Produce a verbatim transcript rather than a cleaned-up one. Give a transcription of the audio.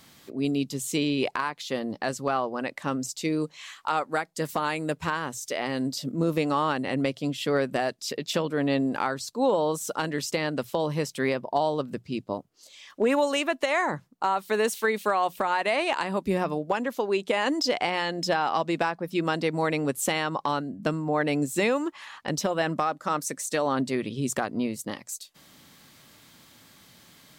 We need to see action as well when it comes to uh, rectifying the past and moving on and making sure that children in our schools understand the full history of all of the people. We will leave it there uh, for this Free for All Friday. I hope you have a wonderful weekend, and uh, I'll be back with you Monday morning with Sam on the morning Zoom. Until then, Bob Komsick's still on duty. He's got news next.